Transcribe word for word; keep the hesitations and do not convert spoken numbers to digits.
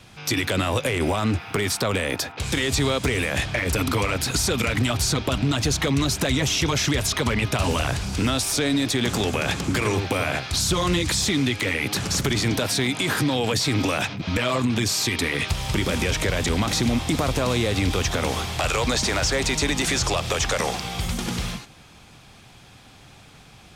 Телеканал эй один представляет. третьего апреля этот город содрогнется под натиском настоящего шведского металла. На сцене телеклуба группа Sonic Syndicate с презентацией их нового сингла Burn This City при поддержке Радио Максимум и портала и один точка ру. Подробности на сайте теледефис клаб точка ру.